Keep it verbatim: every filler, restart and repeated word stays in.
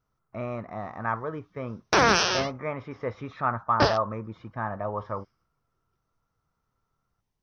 And uh, and I really think, and granted, she said she's trying to find out. Maybe she kind of, that was her